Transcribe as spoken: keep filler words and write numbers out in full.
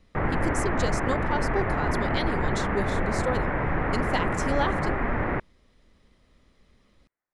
He could suggest no possible cause why anyone should wish to destroy them. In fact, he laughed at them.